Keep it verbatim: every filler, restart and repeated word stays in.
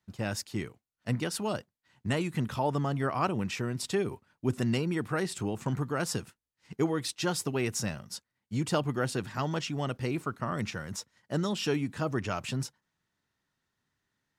Podcast Q. And guess what? Now you can call them on your auto insurance too with the Name Your Price tool from Progressive. It works just the way it sounds. You tell Progressive how much you want to pay for car insurance, and they'll show you coverage options